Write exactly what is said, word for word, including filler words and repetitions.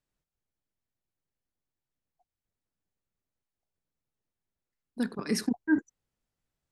D'accord. Est-ce qu'on